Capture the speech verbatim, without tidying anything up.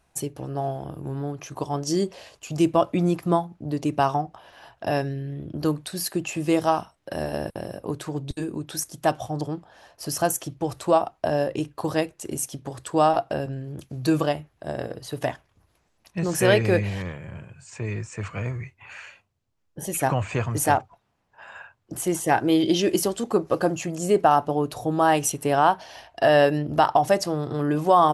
C'est pendant le moment où tu grandis, tu dépends uniquement de tes parents. Euh, donc tout ce que tu verras euh, autour d'eux ou tout ce qu'ils t'apprendront, ce sera ce qui pour toi euh, est correct et ce qui pour toi euh, devrait euh, se faire. Et Donc c'est vrai que c'est, c'est, c'est vrai, oui. c'est Je ça, confirme c'est ça. ça. C'est ça, mais et, je, et surtout que, comme tu le disais par rapport au trauma, et cetera, euh, bah, en fait, on, on le voit, hein,